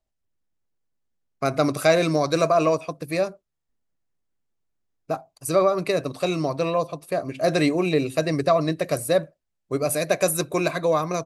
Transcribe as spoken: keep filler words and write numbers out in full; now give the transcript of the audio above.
فانت متخيل المعضله بقى اللي هو اتحط فيها. لا سيبك بقى من كده، انت متخيل المعضله اللي هو اتحط فيها، مش قادر يقول للخادم بتاعه ان انت كذاب، ويبقى ساعتها كذب كل حاجه هو عملها